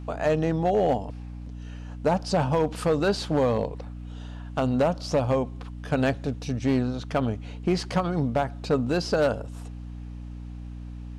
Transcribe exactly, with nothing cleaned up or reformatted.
anymore. That's a hope for this world. And that's the hope connected to Jesus coming. He's coming back to this earth.